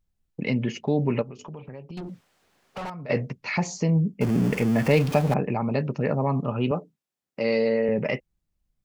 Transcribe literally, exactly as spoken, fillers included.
الاندوسكوب واللابروسكوب والحاجات دي طبعا بقت بتحسن النتائج بتاعت الع- العمليات بطريقه طبعا رهيبه. آه، بقت